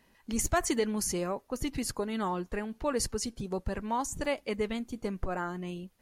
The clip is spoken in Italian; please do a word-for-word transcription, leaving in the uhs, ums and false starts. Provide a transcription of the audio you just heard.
Gli spazi del museo costituiscono inoltre un polo espositivo per mostre ed eventi temporanei.